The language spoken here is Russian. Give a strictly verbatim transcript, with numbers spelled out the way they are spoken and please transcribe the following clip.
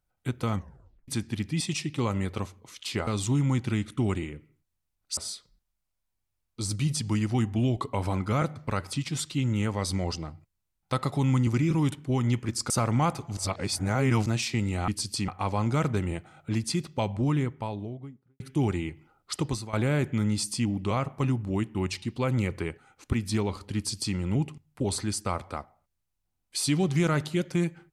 Это тридцать три тысячи километров в час разуемой траектории. Сбить боевой блок «Авангард» практически невозможно, так как он маневрирует по непредсказуемому. Сармат в заосняя значение тридцатью авангардами летит по более пологой траектории, что позволяет нанести удар по любой точке планеты в пределах тридцати минут после старта. Всего две ракеты